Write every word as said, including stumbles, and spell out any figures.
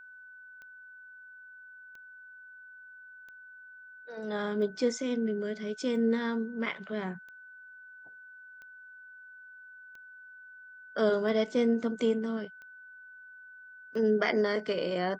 Ừm, ờ, mình chưa xem, mình mới thấy trên, a, mạng thôi à. Ừ, mới thấy trên thông tin thôi. Ừm, bạn, ờ, kể, ờ